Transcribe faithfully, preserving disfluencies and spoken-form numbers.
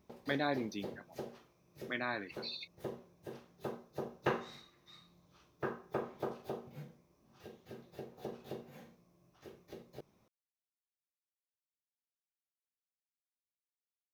ไม่ได้จริงๆครับผมไม่ได้เลยครับ